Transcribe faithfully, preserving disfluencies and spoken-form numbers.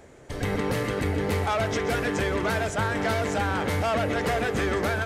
What you gonna do when the sun goes down? What you gonna do when